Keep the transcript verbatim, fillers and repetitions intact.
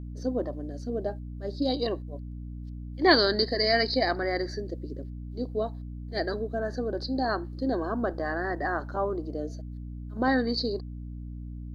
saboda murna saboda baki ya kira ko ina zaune ni kada ya rake amarya duk sun tafi gidan ni kuwa ina dan kuka na saboda tunda tuna Muhammad da rana da aka kawo ni gidansa amma yau ne ce